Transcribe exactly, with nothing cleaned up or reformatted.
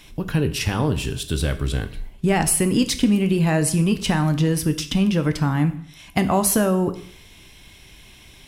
What kind of challenges does that present? Yes, and each community has unique challenges which change over time. And also,